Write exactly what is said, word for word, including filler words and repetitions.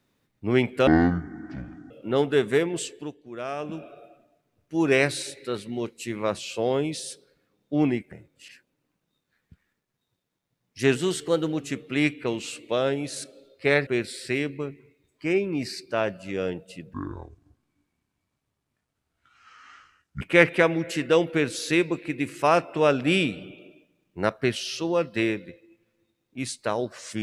No entanto, não devemos procurá-lo por estas motivações unicamente. Jesus, quando multiplica os pães, quer que perceba quem está diante dele. E quer que a multidão perceba que, de fato, ali, na pessoa dele, está o Filho.